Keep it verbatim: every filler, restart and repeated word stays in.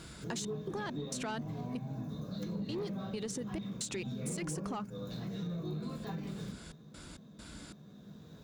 Ash Glad Strad Unit Street, six o'clock.